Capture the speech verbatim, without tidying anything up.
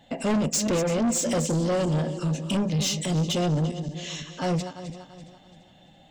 own experience as a learner of English and German, I've